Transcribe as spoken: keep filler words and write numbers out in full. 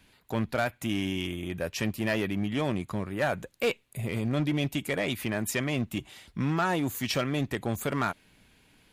contratti da centinaia di milioni con Riyadh e eh, non dimenticherei i finanziamenti mai ufficialmente confermati